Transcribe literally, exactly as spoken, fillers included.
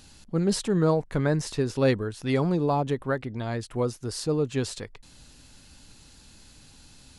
When Mister Mill commenced his labors, the only logic recognized was the syllogistic.